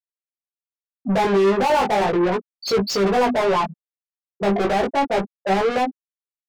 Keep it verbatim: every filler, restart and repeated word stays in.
Damunt de la galeria s'observa la teulada, de coberta de teula